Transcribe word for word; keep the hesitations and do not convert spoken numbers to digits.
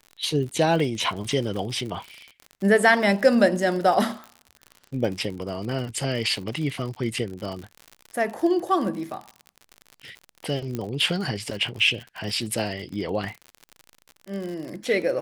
是家里常见的东西吗？你在家里面根本见不到，根本见不到。那在什么地方会见得到呢？在空旷的地方。在农村还是在城市，还是在野外？嗯，这个的